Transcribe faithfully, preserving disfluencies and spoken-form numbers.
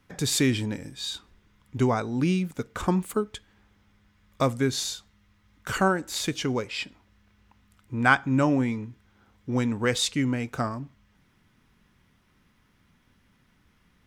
decision is, do I leave the comfort of this current situation, not knowing when rescue may come?